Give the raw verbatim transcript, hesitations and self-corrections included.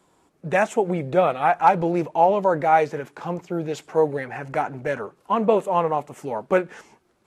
that's what we've done. I, I believe all of our guys that have come through this program have gotten better on both on and off the floor. But